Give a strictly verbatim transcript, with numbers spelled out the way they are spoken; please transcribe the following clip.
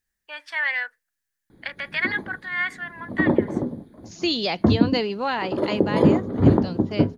Qué chévere. Este, ¿tienen la oportunidad de subir montañas? Sí, aquí donde vivo hay, hay varias, entonces